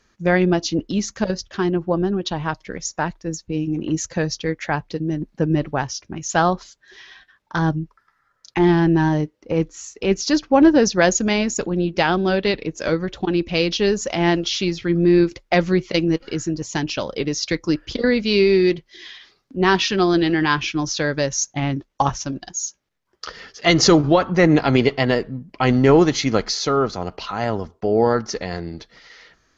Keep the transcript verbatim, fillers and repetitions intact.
very much an East Coast kind of woman, which I have to respect as being an East Coaster trapped in mid the Midwest myself. Um, and uh, it's it's just one of those resumes that when you download it, it's over twenty pages, and she's removed everything that isn't essential. It is strictly peer-reviewed, national and international service, and awesomeness. And so what then, I mean, and uh, I know that she like serves on a pile of boards, and